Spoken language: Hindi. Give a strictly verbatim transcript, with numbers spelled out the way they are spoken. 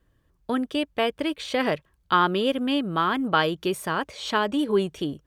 उनके पैतृक शहर आमेर में मान बाई के साथ शादी हुई थी।